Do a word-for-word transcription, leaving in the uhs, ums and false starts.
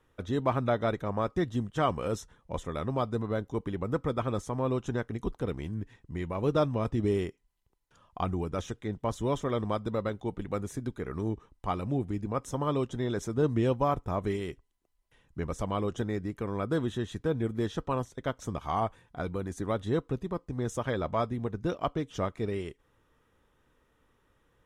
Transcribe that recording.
රජයේ බහණ්ඩාගාරික අමාත්‍ය gym Chalmers ඔස්ට්‍රේලියානු මධ්‍යම බැංකුව පිළිබඳ ප්‍රධාන සමාලෝචනයක් නිකුත් කරමින් මේ බව දන්වා තිබේ. අනුව දශකයෙන් පසු ඔස්ට්‍රේලියානු මධ්‍යම බැංකුව පිළිබඳ සිදු කරනු පළමු විධිමත් සමාලෝචනය ලෙසද මෙය වාර්තාවේ. මෙම සමාලෝචනයේදී කරන ලද විශේෂිත නිර්දේශ පනස් එකක් සඳහා ඇල්බර්නිසි රජය ප්‍රතිපත්තිමය සහය ලබාදීමටද අපේක්ෂා කෙරේ.